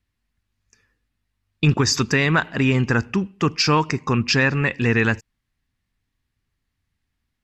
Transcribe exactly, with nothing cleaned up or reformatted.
In questo tema rientra tutto ciò che concerne le relazioni